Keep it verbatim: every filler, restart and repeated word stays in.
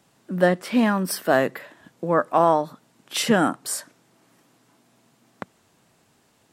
The townsfolk were all chumps.